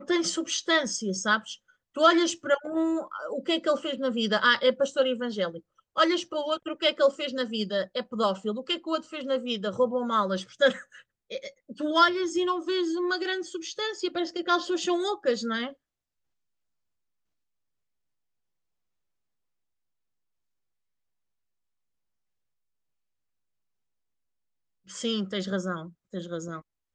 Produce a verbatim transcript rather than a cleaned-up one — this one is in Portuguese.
tem substância, sabes? Tu olhas para um, o que é que ele fez na vida? Ah, é pastor evangélico. Olhas para o outro, o que é que ele fez na vida? É pedófilo. O que é que o outro fez na vida? Roubou malas. Portanto, tu olhas e não vês uma grande substância. Parece que aquelas pessoas são loucas, não é? Sim, tens razão, tens razão.